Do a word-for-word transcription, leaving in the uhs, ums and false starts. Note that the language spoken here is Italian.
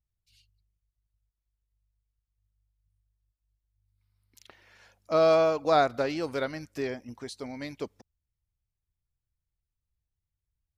Uh, guarda, io veramente in questo momento